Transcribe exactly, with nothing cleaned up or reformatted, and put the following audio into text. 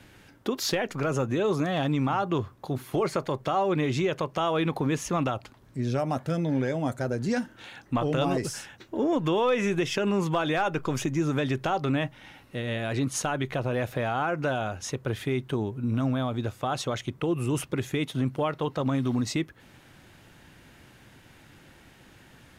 Tudo certo, graças a Deus, né? Animado, com força total, energia total aí no começo desse mandato. E já matando um leão a cada dia? Matando ou mais? Um, dois e deixando uns baleados, como se diz o velho ditado, né? É, a gente sabe que a tarefa é árdua, ser prefeito não é uma vida fácil. Eu acho que todos os prefeitos, não importa o tamanho do município,